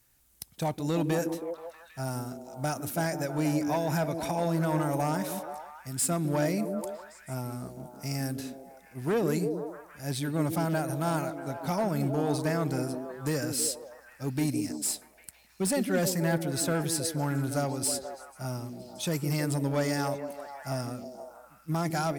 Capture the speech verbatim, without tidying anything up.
Talked a little bit uh, about the fact that we all have a calling on our life in some way, uh, and really, as you're going to find out tonight, the calling boils down to this: obedience. It was interesting after the service this morning as I was um, shaking hands on the way out. Uh, Mike Ivy